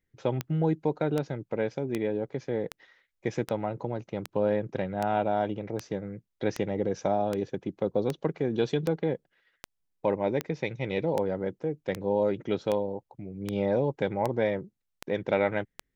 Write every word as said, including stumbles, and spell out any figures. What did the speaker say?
son muy pocas las empresas, diría yo, que se, que se toman como el tiempo de entrenar a alguien recién, recién egresado y ese tipo de cosas, porque yo siento que por más de que sea ingeniero, obviamente tengo incluso como miedo o temor de, de entrar a una